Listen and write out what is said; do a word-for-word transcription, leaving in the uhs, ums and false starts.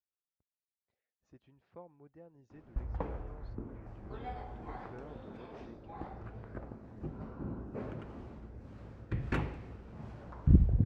C'est une forme modernisée de l'expérience du buffer de René Descartes.